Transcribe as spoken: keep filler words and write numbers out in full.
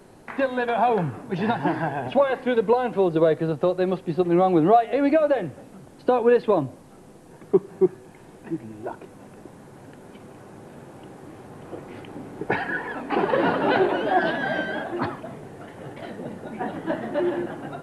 Still live at home, which is not... That's why I threw the blindfolds away, because I thought there must be something wrong with them. Right, here we go then. Start with this one. Good luck.